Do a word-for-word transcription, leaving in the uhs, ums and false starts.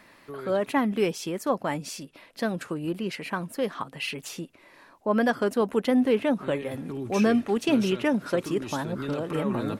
和战略协作关系正处于历史上最好的时期。我们的合作不针对任何人，我们不建立任何集团和联盟，